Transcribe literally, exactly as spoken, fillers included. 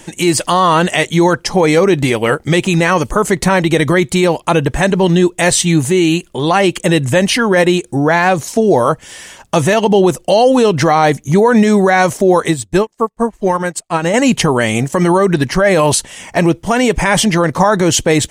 is on at your Toyota dealer, making now the perfect time to get a great deal on a dependable new S U V like an adventure-ready RAV four. Available with all-wheel drive, your new RAV four is built for performance on any terrain, from the road to the trails, and with plenty of passenger and cargo space,